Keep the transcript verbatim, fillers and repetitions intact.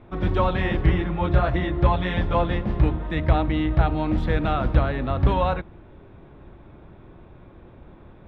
জলে বীর মুজাহিদ দলে দলে মুক্তিকামী এমন সেনা যায় না তো আর